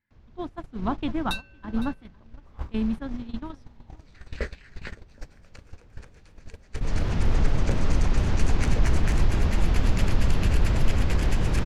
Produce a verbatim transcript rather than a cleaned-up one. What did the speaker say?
ことを指すわけではありませんと、えー、味噌汁の